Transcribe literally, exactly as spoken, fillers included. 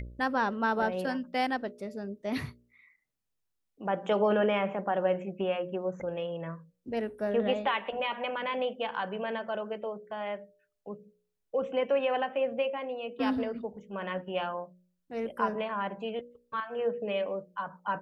ना बाप माँ बाप वही ना। सुनते हैं ना बच्चे सुनते हैं। बच्चों को उन्होंने ऐसे परवरिश दिया है कि वो सुने ही ना। बिल्कुल क्योंकि राइट। स्टार्टिंग में आपने मना नहीं किया, अभी मना करोगे तो उसका उस उसने तो ये वाला फेस देखा नहीं है कि आपने हम्म। उसको कुछ मना किया हो। बिल्कुल। आपने हर चीज उसको मांगी, उसने उस आप, आप